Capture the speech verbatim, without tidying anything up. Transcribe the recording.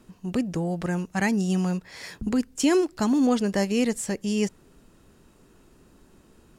быть добрым, ранимым, быть тем, кому можно довериться и